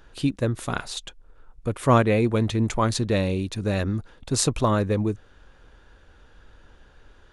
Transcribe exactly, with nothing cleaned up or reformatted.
keep them fast. But Friday went in twice a day to them to supply them with